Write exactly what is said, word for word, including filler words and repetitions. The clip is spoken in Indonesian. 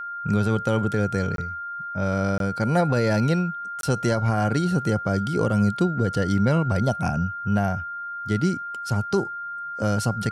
Gak usah terlalu bertele-tele. Uh, karena bayangin setiap hari, setiap pagi orang itu baca email banyak kan. Nah, jadi satu uh, subjek